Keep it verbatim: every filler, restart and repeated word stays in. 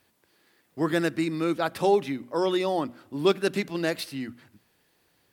We're going to be moved. I told you early on, look at the people next to you.